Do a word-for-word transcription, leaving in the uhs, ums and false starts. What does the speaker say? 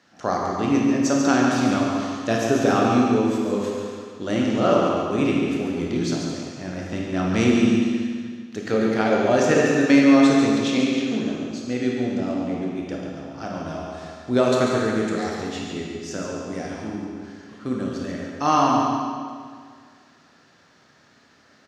properly. And, and sometimes, you know, that's the value of, of laying low, waiting before you do something. And I think now maybe Dakota Kai was headed to the main roster, things changed. Who knows? Maybe we'll know, maybe we don't know. I don't know. We all expected her to get drafted, she did. So, yeah, who, who knows there. Um...